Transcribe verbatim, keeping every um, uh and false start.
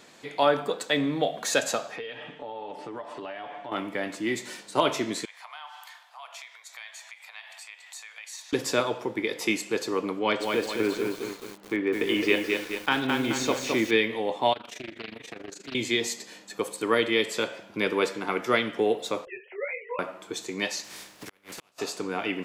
I've got a mock setup here of the rough layout I'm going to use. So the hard tubing is going to come out. The hard tubing is going to be connected to a splitter. I'll probably get a T-splitter on the wide splitter, it'll be a bit easier. And then use soft tubing or hard tubing, whichever is easiest, to go off to the radiator. And the other way is going to have a drain port, so I can by twisting this into the system without even